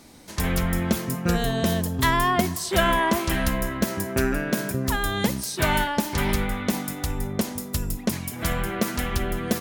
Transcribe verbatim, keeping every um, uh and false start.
But I try, I try.